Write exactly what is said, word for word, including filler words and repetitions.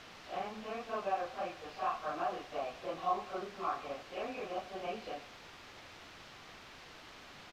And there's no better place to shop for Mother's Day than Whole Foods Market. They're your destination.